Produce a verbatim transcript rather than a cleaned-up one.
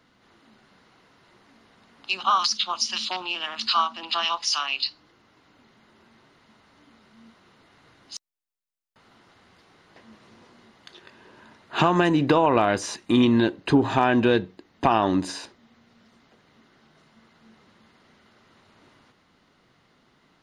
You asked what's the formula of carbon dioxide. How many dollars in two hundred pounds?